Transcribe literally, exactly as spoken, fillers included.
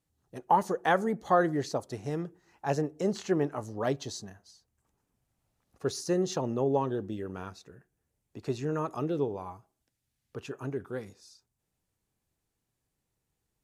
and offer every part of yourself to him as an instrument of righteousness. For sin shall no longer be your master, because you're not under the law, but you're under grace.